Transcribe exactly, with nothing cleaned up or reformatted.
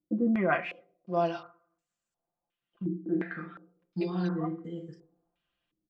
de nuages. Voilà. Mmh, d'accord. Et Moi, la toi? vérité